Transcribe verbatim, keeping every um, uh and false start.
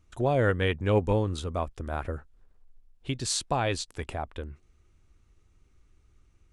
Squire made no bones about the matter. He despised the captain.